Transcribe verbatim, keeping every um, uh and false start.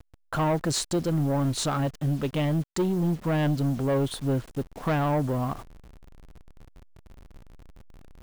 Kalka stood on one side and began dealing random blows with the crowbar.